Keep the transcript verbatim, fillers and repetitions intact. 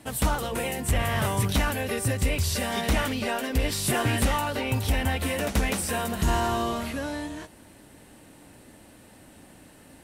I'm swallowing down to counter this addiction. You got me on a mission. Tell me, darling, can I get a break somehow? Could